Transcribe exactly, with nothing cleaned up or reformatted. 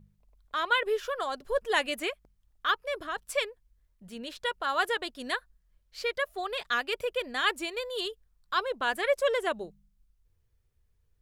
আমার ভীষণ অদ্ভুত লাগে যে আপনি ভাবছেন জিনিসটা পাওয়া যাবে কিনা সেটা ফোনে আগে থেকে না জেনে নিয়েই আমি বাজারে চলে যাব।